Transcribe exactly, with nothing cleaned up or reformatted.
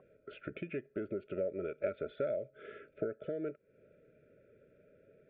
Strategic Business Development at S S L for a comment